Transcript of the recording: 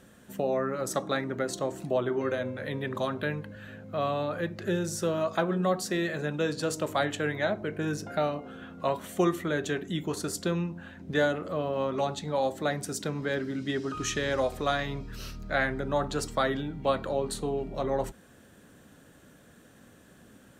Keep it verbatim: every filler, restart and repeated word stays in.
for uh, supplying the best of Bollywood and Indian content. Uh, it is, uh, I will not say Zendesk is just a file sharing app. It is a, a full-fledged ecosystem. They are uh, launching an offline system where we'll be able to share offline, and not just file but also a lot of